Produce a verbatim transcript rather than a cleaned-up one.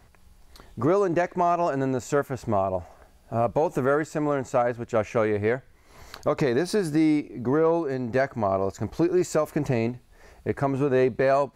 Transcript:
Grill and deck model, and then the surface model. Uh, both are very similar in size, which I'll show you here. Okay, this is the grill and deck model. It's completely self-contained. It comes with a bail